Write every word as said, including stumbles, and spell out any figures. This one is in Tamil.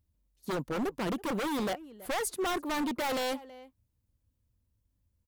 என் பொண்ணு படிக்கவே இல்ல, ஃபர்ஸ்ட் மார்க் வாங்கிட்டாளே.